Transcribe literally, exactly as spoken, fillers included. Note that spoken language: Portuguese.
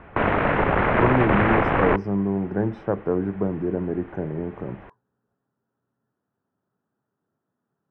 O menino está usando um grande chapéu de bandeira americana em um campo.